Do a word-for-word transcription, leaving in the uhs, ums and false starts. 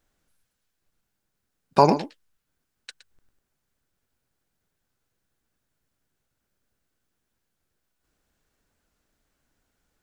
Pardon?